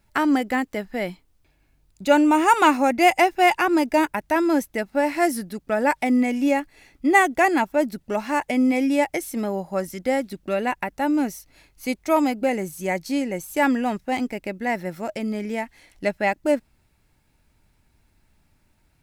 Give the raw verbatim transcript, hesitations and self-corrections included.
Amegãteƒe. John Mahama xɔ ɖe eƒe amegã Atamus teƒe hezu dukplɔla enelia na Ghana ƒe dukplɔxa enelia esime wòxɔ zi ɖe dukplɔla Atamus si trɔ megbe le zia dzi le Siam Lom ƒe ŋkeke blaeve-vɔ-enelia le ƒe akpe